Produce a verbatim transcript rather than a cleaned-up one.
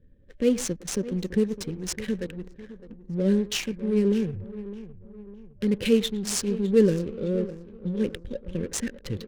The base of the southern declivity was covered with wild shrubbery alone, an occasional silver willow or white poplar excepted.